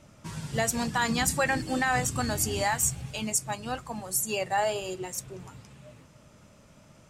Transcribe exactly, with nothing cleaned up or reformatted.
Las montañas fueron una vez conocidas en español como Sierra de la Espuma.